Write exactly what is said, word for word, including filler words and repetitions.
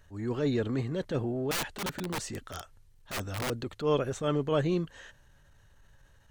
ويغير مهنته ويحترف الموسيقى. هذا هو الدكتور عصام إبراهيم.